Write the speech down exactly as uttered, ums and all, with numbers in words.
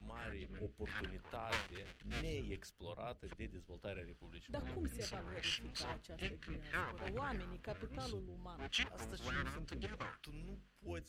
mari oportunitate neexplorate de dezvoltarea Republicii. Dar cum se va verifica această diaspora? Oamenii, capitalul uman. Asta și nu se întâmplă. Tu nu poți